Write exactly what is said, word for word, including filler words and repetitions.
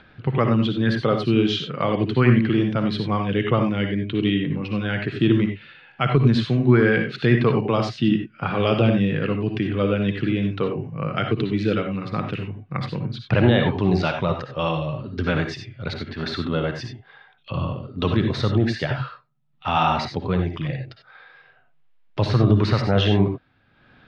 Pokladám, že dnes pracuješ, alebo tvojimi klientami sú hlavne reklamné agentúry, možno nejaké firmy. Ako dnes funguje v tejto oblasti hľadanie roboty, hľadanie klientov? Ako to vyzerá u nás na trhu na Slovensku? Pre mňa je úplný základ uh, dve veci, respektíve sú dve veci. Uh, dobrý osobný vzťah a spokojný klient. Poslednú dobu sa snažím